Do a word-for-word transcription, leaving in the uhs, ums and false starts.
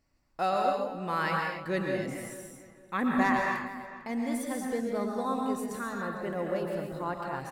Oh my goodness. I'm back. And this has been the longest time I've been away from podcasting.